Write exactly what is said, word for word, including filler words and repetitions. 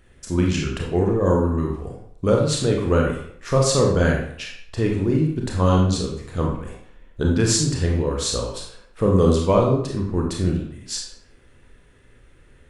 Leisure to order our removal. Let us make ready, truss our baggage, take leave betimes of the company, and disentangle ourselves from those violent importunities